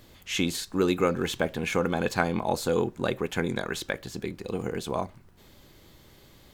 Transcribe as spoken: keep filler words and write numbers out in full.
she's really grown to respect in a short amount of time. Also, like, returning that respect is a big deal to her as well.